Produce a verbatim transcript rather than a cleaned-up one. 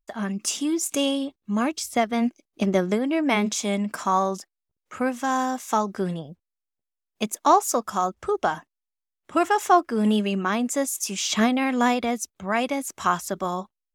on Tuesday, March seventh, in the lunar mansion called Purva Falguni. It's also called Puba. Purva Falguni reminds us to shine our light as bright as possible